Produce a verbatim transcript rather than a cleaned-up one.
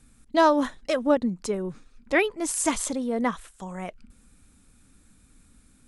No, it wouldn't do. There ain't necessity enough for it.